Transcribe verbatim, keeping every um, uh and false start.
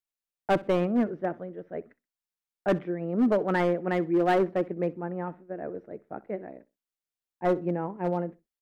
a thing. It was definitely just like a dream. But when I when I realized I could make money off of it, I was like, fuck it. I, I you know, I wanted